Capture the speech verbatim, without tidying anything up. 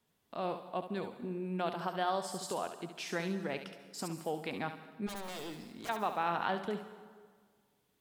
at opnå, når der har været så stort et trainwreck som forgænger. Men øh, jeg var bare aldrig